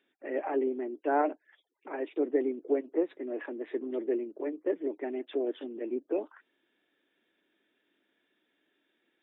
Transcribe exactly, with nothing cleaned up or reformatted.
eh, alimentar a estos delincuentes, que no dejan de ser unos delincuentes, lo que han hecho es un delito.